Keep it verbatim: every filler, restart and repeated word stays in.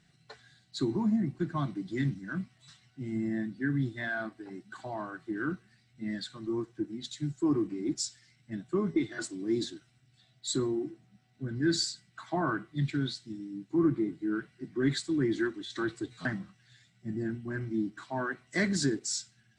So we'll go ahead and click on begin here. And here we have a car here, and it's going to go through these two photo gates, and the photo gate has a laser. So when this card enters the photo gate here, it breaks the laser, which starts the timer. And then when the card exits